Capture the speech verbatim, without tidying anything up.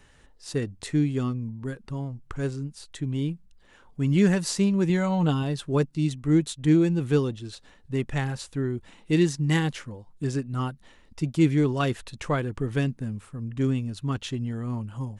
said two young Breton peasants to me. "When you have seen with your own eyes what these brutes do in the villages they pass through, it is natural, is it not, to give your life to try to prevent them from doing as much in your own home."